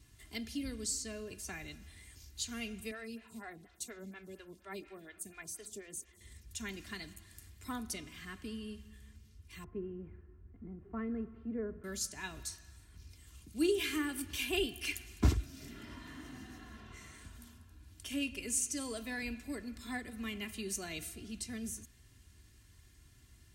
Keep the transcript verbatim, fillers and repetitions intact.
And Peter was so excited, trying very hard to remember the right words. And my sister is trying to kind of prompt him, happy, happy. And then finally, Peter burst out, "We have cake." Cake is still a very important part of my nephew's life. He turns